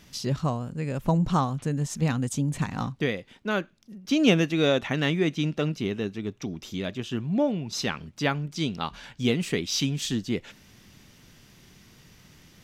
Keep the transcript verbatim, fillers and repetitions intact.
时候，这个风炮真的是非常的精彩哦。对，那今年的这个台南月经灯节的这个主题啊，就是梦想将近啊，盐水新世界。